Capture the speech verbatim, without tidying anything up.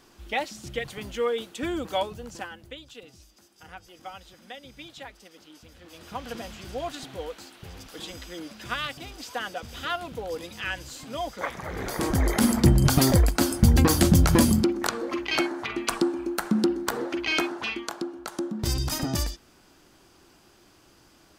Guests get to enjoy two golden sand beaches and have the advantage of many beach activities, including complimentary water sports, which include kayaking, stand-up paddleboarding and snorkeling.